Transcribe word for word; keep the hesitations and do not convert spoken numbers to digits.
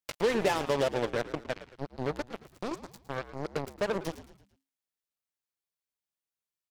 bring down the level of their competitiveness instead of just